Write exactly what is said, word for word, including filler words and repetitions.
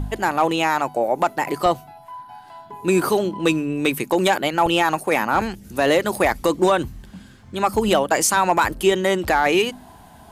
biết là Launia nó có bật lại được không. Mình không mình mình phải công nhận đấy, Launia nó khỏe lắm, về lết nó khỏe cực luôn. Nhưng mà không hiểu tại sao mà bạn Kiên lên cái